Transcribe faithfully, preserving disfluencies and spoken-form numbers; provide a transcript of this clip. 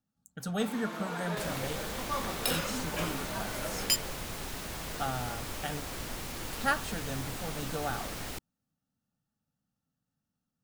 It's a way for your program to make H T T P requests uh, and capture them before they go out.